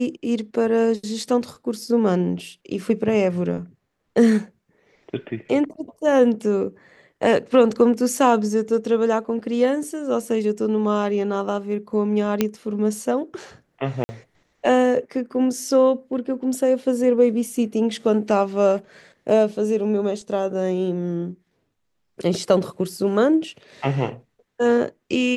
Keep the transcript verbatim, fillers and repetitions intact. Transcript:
ir para gestão de recursos humanos e fui para Évora. Certíssimo. Entretanto, ah, pronto, como tu sabes, eu estou a trabalhar com crianças, ou seja, eu estou numa área nada a ver com a minha área de formação, Aham. ah, que começou porque eu comecei a fazer babysittings quando estava a fazer o meu mestrado em, em gestão de recursos humanos. Aham. Ah, e